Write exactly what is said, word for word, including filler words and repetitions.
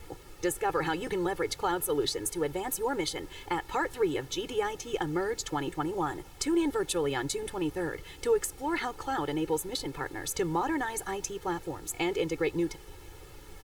Discover how you can leverage cloud solutions to advance your mission at Part three of G D I T Emerge twenty twenty-one. Tune in virtually on June twenty-third to explore how cloud enables mission partners to modernize I T platforms and integrate new